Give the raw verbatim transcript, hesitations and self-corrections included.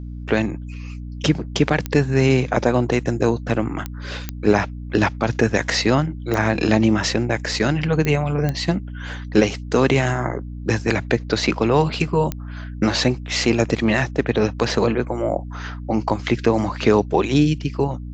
En, ¿qué, qué partes de Attack on Titan te gustaron más? ¿Las, las partes de acción? La, ¿La animación de acción es lo que te llamó la atención? ¿La historia desde el aspecto psicológico? No sé si la terminaste, pero después se vuelve como un conflicto como geopolítico.